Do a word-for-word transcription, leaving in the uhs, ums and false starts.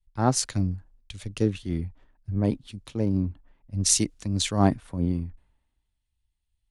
Ask Him to forgive you and make you clean and set things right for you.